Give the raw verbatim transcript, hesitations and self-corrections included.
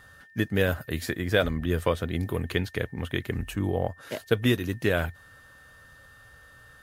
lidt mere, især når man bliver for sådan et indgående kendskab, måske gennem tyve år, ja. Så bliver det lidt der